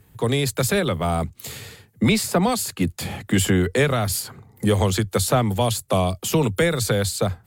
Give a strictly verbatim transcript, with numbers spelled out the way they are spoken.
Onko niistä selvää? Missä maskit, kysyy eräs, johon sitten Sam vastaa, sun perseessä